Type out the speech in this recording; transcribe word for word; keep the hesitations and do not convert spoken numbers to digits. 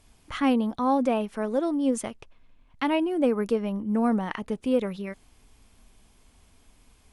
pining all day for a little music, and I knew they were giving Norma at the theater here.